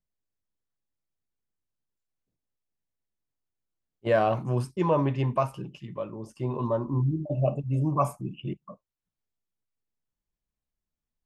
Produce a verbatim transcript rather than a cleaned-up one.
Ja, wo es immer mit dem Bastelkleber losging und man niemand hatte diesen Bastelkleber.